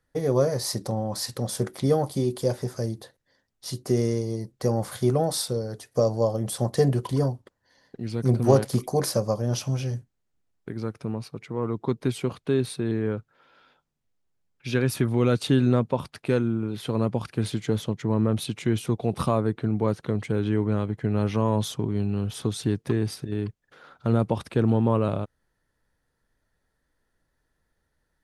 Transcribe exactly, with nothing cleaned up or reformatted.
Et ouais, c'est ton, c'est ton seul client qui, qui a fait faillite. Si t'es, t'es en freelance, euh, tu peux avoir une centaine de clients. Une Exactement, boîte qui coule, ça va rien changer. exactement ça. Tu vois, le côté sûreté, c'est, euh, je dirais, c'est volatile n'importe quelle, sur n'importe quelle situation. Tu vois, même si tu es sous contrat avec une boîte, comme tu as dit, ou bien avec une agence ou une société, c'est à n'importe quel moment, là,